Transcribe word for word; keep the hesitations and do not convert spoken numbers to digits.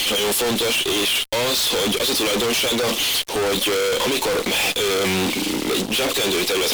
nagyon fontos, és az, hogy az a tulajdonsága, hogy amikor egy zsebkendő területet